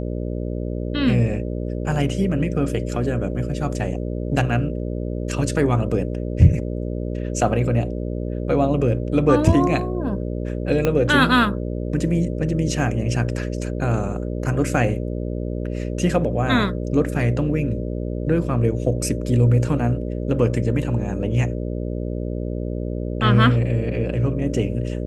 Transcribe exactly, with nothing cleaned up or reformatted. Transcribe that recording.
เอออะไรที่มันไม่เพอร์เฟกต์เขาจะแบบไม่ค่อยชอบใจอ่ะดังนั้นเขาจะไปวางระเบิดสถาปนิกคนเนี้ยไปวางระเบิดระเบิดทิ้งอ่ะเออระเบิดทิ้งมันจะมีมันจะมีฉากอย่างฉากเอ่อทางรถไฟที่เขาบอกว่ารถไฟต้องวิ่งด้วยความเร็วหกสิบกิโลเมตรเท่านั้นระเบิดถึงจะไม่ทำงานอะไรเงี้ยเออเออเออไอ้พวกนี้เจ๋ง